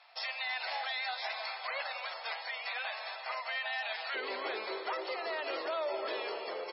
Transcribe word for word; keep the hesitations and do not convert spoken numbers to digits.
Rockin' and a groovin', rockin' and a rollin'.